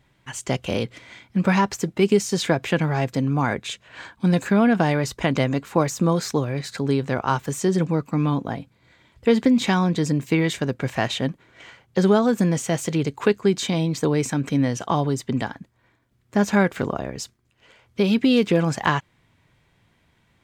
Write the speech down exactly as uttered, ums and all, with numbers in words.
last decade, and perhaps the biggest disruption arrived in March, when the coronavirus pandemic forced most lawyers to leave their offices and work remotely. There's been challenges and fears for the profession, as well as the necessity to quickly change the way something that has always been done. That's hard for lawyers. The A B A Journalist asked